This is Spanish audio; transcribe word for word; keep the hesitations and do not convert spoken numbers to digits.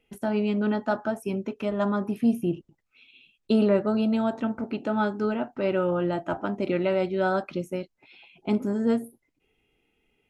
está viviendo una etapa siente que es la más difícil y luego viene otra un poquito más dura, pero la etapa anterior le había ayudado a crecer. Entonces